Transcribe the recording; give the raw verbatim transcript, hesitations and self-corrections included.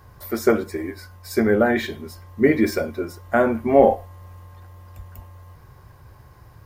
facilities, simulations, media centers, and more.